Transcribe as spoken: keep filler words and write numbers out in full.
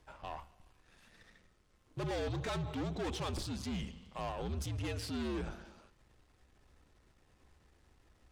好，那么我们刚读过创世纪啊，我们今天是